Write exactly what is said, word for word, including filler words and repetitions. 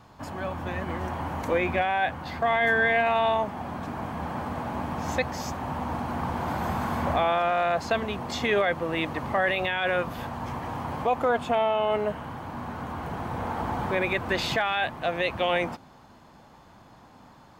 Real fender. We got Tri-Rail six uh, seventy-two, I believe, departing out of Boca Raton. We're gonna get the shot of it going.